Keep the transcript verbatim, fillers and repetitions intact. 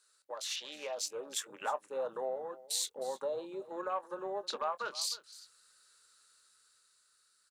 Was she as those who love their lords, or they who love the lords of others?